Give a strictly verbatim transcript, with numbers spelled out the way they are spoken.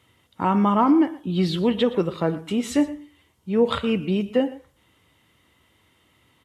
Ɛamṛam yezweǧ akked xalti-s Yuxibid.